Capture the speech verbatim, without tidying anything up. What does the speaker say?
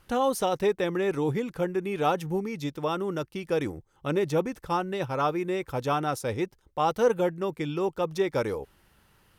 મરાઠાઓ સાથે તેમણે રોહિલખંડની રાજભૂમિ જીતવાનું નક્કી કર્યું અને ઝબિત ખાનને હરાવીને ખજાના સહિત પાથરગઢનો કિલ્લો કબજે કર્યો.